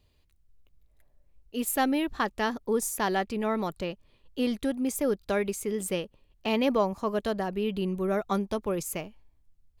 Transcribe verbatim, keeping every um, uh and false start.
ইছামিৰ ফাতাহ উছ সালাতিনৰ মতে, ইলটুটমিছে উত্তৰ দিছিল যে এনে বংশগত দাবীৰ দিনবোৰৰ অন্ত পৰিছে।